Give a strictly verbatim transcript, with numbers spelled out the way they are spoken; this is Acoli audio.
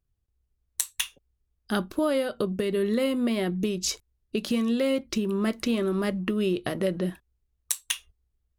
Apuoyo obedo lee me abic i kin lee tim matino madwi adada.